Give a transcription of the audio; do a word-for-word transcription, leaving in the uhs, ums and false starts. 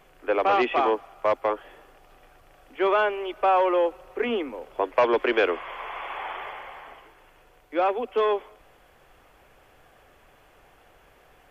dell'amatissimo Papa, Papa Giovanni Paolo primo. Juan Pablo primero. Io ho avuto